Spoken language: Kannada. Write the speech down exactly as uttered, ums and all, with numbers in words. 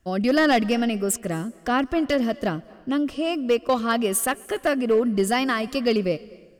ಮಾಡ್ಯುಲರ್ ಅಡ್ಗೆಮನೆಗೋಸ್ಕರ ಕಾರ್ಪೆಂಟರ್ ಹತ್ರ ನಂಗ್ ಹೇಗ್ ಬೇಕೋ ಹಾಗೆ ಸಖತ್ತಾಗಿರೋ ಡಿಸೈನ್ ಆಯ್ಕೆಗಳಿವೆ.